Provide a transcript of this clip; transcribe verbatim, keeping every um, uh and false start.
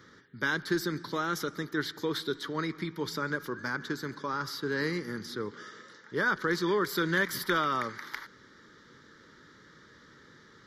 Baptism class, I think there's close to twenty people signed up for baptism class today. And so, yeah, praise the Lord. So next... Uh,